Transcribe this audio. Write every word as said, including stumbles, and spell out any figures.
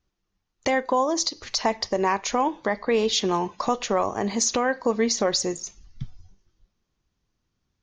Their goal is to protect the natural, recreational, cultural and historical resources.